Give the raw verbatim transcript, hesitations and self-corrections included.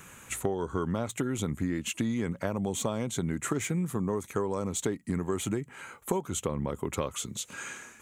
For her master's and P H D in animal science and nutrition from North Carolina State University, focused on mycotoxins.